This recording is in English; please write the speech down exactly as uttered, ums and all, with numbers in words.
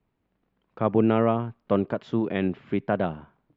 Carbonara Tonkatsu and Fritada